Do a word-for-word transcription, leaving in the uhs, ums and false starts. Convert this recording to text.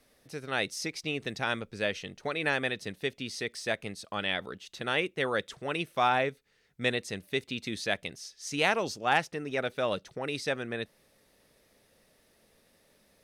To tonight, sixteenth in time of possession, twenty-nine minutes and fifty-six seconds on average. Tonight, they were at twenty-five minutes and fifty-two seconds. Seattle's last in the N F L at twenty-seven minutes.